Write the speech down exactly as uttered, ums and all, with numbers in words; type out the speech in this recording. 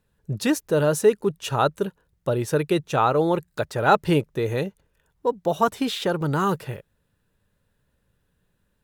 जिस तरह से कुछ छात्र परिसर के चारों ओर कचरा फेंकते हैं वह बहुत ही शर्मनाक है।